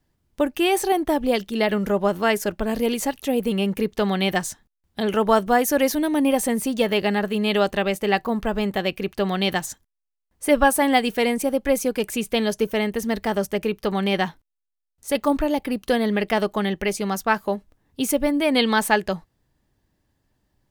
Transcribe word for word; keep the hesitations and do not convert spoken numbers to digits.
¿Por qué es rentable alquilar un robo-advisor para realizar trading en criptomonedas? El robo-advisor es una manera sencilla de ganar dinero a través de la compra-venta de criptomonedas. Se basa en la diferencia de precio que existe en los diferentes mercados de criptomoneda. Se compra la cripto en el mercado con el precio más bajo y se vende en el más alto.